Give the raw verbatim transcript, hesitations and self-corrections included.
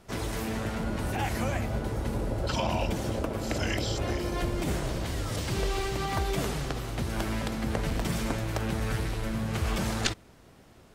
Come, face me.